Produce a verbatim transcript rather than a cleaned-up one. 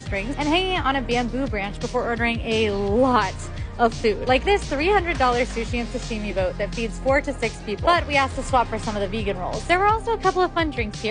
strings and hanging it on a bamboo branch before ordering a lot of food. Like this three hundred dollar sushi and sashimi boat that feeds four to six people, but we asked to swap for some of the vegan rolls. There were also a couple of fun drinks here.